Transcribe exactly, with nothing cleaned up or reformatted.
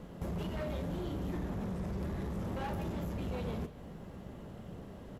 Bigger than me. Barbie is bigger than me.